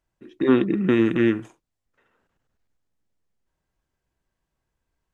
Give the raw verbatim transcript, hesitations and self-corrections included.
م- م- م.